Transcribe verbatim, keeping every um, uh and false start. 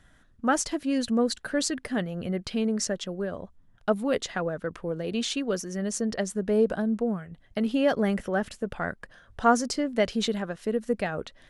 must have used most cursed cunning in obtaining such a will, of which, however, poor lady, she was as innocent as the babe unborn, and he at length left the park, positive that he should have a fit of the gout,